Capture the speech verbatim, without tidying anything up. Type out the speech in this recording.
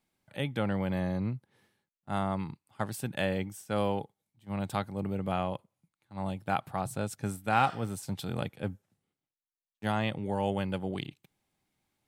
egg donor went in, um, harvested eggs. So do you want to talk a little bit about kind of like that process? Because that was essentially like a giant whirlwind of a week.